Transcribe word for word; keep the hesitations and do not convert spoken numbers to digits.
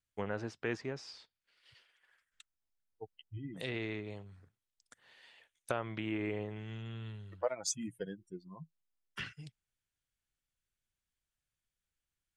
unas especias. Ok. eh, también, Preparan así diferentes, ¿no?